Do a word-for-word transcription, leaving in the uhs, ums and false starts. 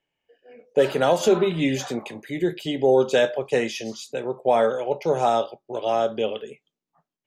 They can also be used in computer keyboards applications that require ultra-high reliability.